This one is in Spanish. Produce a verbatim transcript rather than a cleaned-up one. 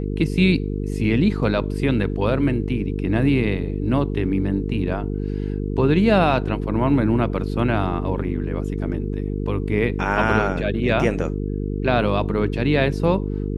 que si, si elijo la opción de poder mentir y que nadie note mi mentira, podría transformarme en una persona horrible, básicamente, porque ah, aprovecharía, entiendo. Claro, aprovecharía eso